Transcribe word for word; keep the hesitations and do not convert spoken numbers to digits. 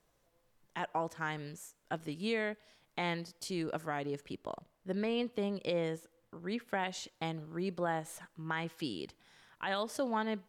at all times of the year and to a variety of people. The main thing is refresh and re-bless my feed. I also want to